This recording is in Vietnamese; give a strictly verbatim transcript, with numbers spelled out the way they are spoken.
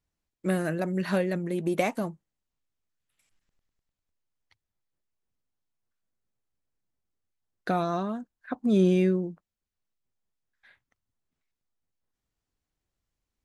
Mà lâm hơi lâm ly bi đát không? Có, khóc nhiều.